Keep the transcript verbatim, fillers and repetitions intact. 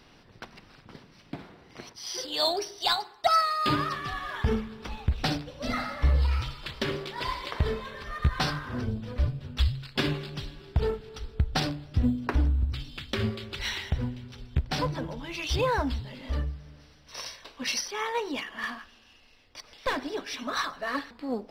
邱小东。他怎么会是这样子的人？我是瞎了眼了？他到底有什么好的？不